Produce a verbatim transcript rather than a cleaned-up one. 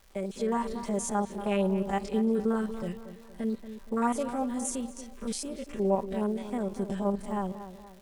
Then she laughed at herself again with that inward laughter, and, rising from her seat, proceeded to walk down the hill to the hotel.